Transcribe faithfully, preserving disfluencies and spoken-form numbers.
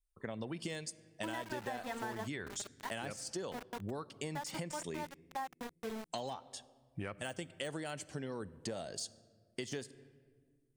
working on the weekends, and I did that for years, and yep. I still work intensely a lot. Yep. And I think every entrepreneur does. It's just